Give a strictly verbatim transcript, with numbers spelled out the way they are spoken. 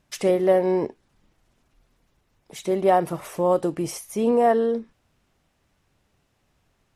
Stellen, stell dir einfach vor, du bist Single